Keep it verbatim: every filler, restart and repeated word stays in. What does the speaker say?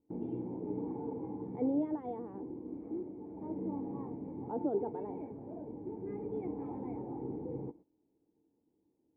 อันนี้อะไรอะคะเอาสวนค่ะเอาสวนกับอะไร